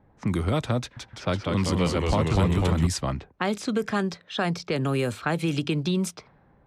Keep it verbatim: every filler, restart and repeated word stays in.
gehört hat, zeigt unsere Reporterin Jutta Nieswand. Allzu bekannt scheint der neue Freiwilligendienst